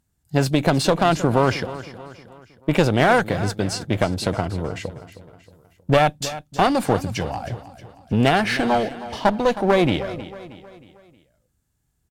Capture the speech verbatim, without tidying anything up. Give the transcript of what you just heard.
has become so controversial, because America has been become so controversial, that on the fourth of July, national public radio